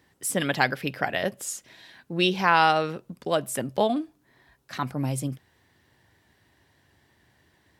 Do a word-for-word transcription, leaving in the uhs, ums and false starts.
cinematography credits. We have Blood Simple, Compromising